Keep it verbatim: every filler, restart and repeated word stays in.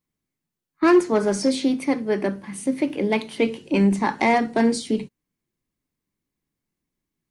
Hunt was associated with the Pacific Electric Interurban Streetcar